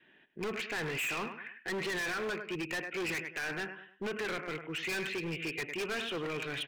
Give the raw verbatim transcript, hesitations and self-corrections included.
No obstant això, en general l'activitat projectada no té repercussions significatives sobre els